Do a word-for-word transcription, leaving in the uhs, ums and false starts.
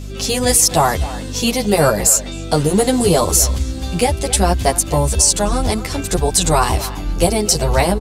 keyless start, heated mirrors, aluminum wheels. Get the truck that's both strong and comfortable to drive. Get into the Ram